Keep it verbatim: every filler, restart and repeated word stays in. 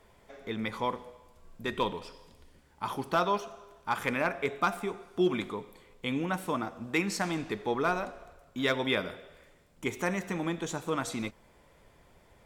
el mejor de todos, ajustados a generar espacio público en una zona densamente poblada y agobiada, que está en este momento esa zona sin